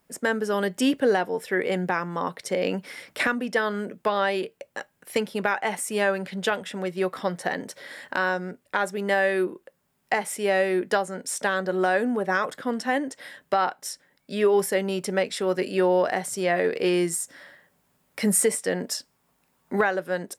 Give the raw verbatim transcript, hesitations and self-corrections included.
members on a deeper level through inbound marketing can be done by thinking about S E O in conjunction with your content. Um, as we know, S E O doesn't stand alone without content, but you also need to make sure that your S E O is consistent, relevant,